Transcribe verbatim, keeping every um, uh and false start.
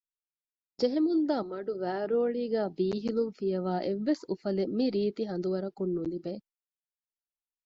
ޖެހެމުންދާ މަޑު ވައިރޯޅީގައި ބީހިލުން ފިޔަވާ އެއްވެސް އުފަލެއް މި ރީތި ހަނދުވަރަކުން ނުލިބޭ